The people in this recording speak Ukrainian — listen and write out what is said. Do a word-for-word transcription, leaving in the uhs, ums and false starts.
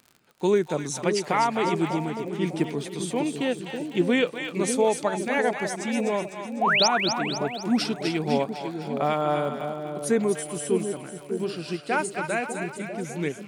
Коли там з батьками, і ви думаєте тільки про стосунки, і ви на свого партнера постійно давите його, пушите його а, цими от стосунками. Тому що життя складається не тільки з них.